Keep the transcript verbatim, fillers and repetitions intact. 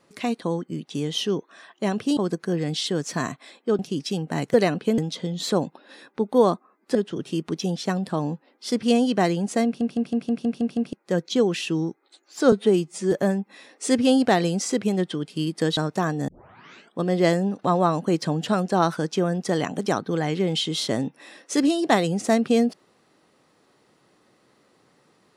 开头与结束，两篇后的个人色彩，用体敬拜各两篇人称颂。不过这个主题不尽相同，诗篇一百零三篇篇篇篇篇篇篇的救赎赦罪之恩，诗篇一百零四篇的主题则是大能。我们人往往会从创造和救恩这两个角度来认识神。诗篇一百零三篇